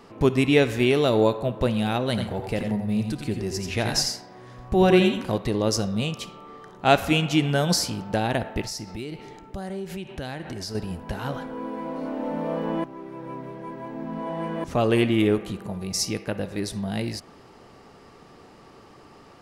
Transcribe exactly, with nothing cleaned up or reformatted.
Poderia vê-la ou acompanhá-la em qualquer momento que o desejasse, porém, cautelosamente, a fim de não se dar a perceber para evitar desorientá-la. Falei-lhe eu que convencia cada vez mais